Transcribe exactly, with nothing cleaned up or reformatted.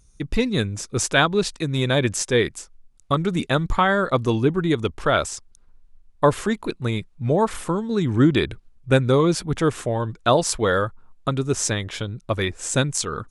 Opinions established in the United States under the empire of the liberty of the press are frequently more firmly rooted than those which are formed elsewhere under the sanction of a censor.